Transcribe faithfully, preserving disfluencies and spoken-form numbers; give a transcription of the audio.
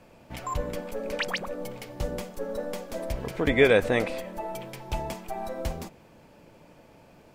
We're pretty good, I think.